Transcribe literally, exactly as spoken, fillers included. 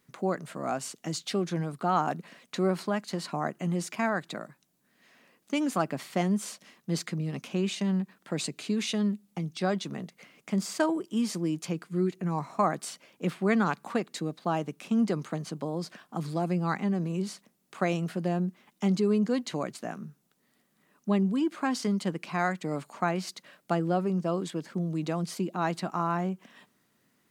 important for us as children of God to reflect his heart and his character. Things like offense, miscommunication, persecution, and judgment can so easily take root in our hearts if we're not quick to apply the kingdom principles of loving our enemies, praying for them, and doing good towards them. When we press into the character of Christ by loving those with whom we don't see eye to eye,